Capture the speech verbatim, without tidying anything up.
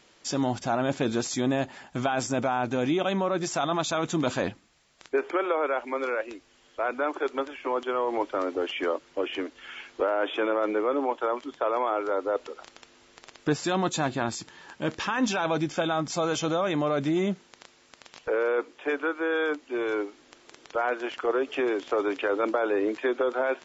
محترم فدراسیون وزنه برداری. آقای مرادی سلام و شبتون بخیر. بسم الله الرحمن الرحیم. بنده خدمت شما جناب محترم داشیا هاشمی و شنوندگان محترمتون سلام و عرض ادب دارم. بسیار متشکرم هستیم. پنج روادید فعلا صادر شده آقای مرادی؟ تعداد ورزشکارایی که صادر کردن بله این تعداد هست.